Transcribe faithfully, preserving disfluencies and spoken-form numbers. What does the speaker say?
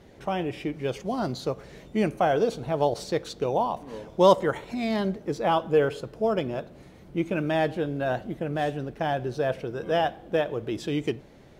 trying to shoot just one, so you can fire this and have all six go off. Well, if your hand is out there supporting it, you can imagine uh, you can imagine the kind of disaster that that, that would be. So you could